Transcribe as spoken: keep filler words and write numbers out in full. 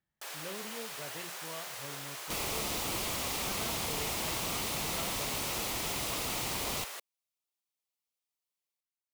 ᱞᱟᱹᱣᱲᱤᱭᱟᱹ ᱜᱟᱫᱮᱞ ᱠᱚᱣᱟᱜ ᱦᱚᱲᱢᱚ ᱪᱤᱛᱨᱟᱹ ᱦᱟᱱᱟ ᱠᱚᱨᱮ ᱟᱭᱢᱟ ᱢᱮᱞᱟ ᱵᱟᱹᱱᱩᱜᱼᱟ ᱾